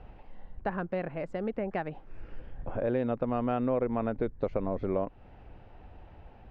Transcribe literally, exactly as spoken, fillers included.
tähän perheeseen? Miten kävi? Elina, tämä meidän nuorimmainen tyttö, sanoi silloin